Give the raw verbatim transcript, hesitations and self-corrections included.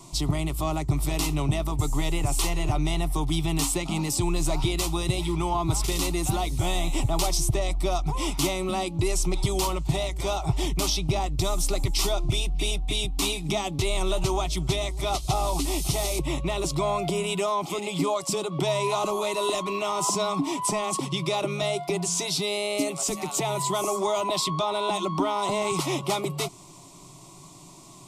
You rain it fall like confetti, no never regret it. I said it, I meant it for even a second. As soon as I get it, well then you know I'ma spin it. It's like bang, now watch it stack up. Game like this make you wanna pack up. No, she got dumps like a truck. Beep, beep, beep, beep. Goddamn, love to watch you back up. Okay, now let's go and get it on. From New York to the Bay, all the way to Lebanon. Sometimes you gotta make a decision. Took her talents around the world, now she ballin' like LeBron. Hey, got me thinking